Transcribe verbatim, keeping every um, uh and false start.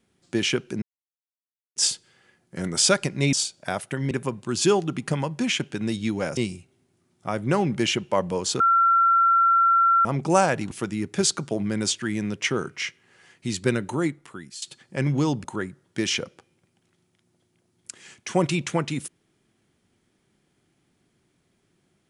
bishop in the and the second native after native of Brazil to become a bishop in the U S I've known Bishop Barbosa. I'm glad he for the Episcopal ministry in the church. He's been a great priest and will be a great bishop. twenty twenty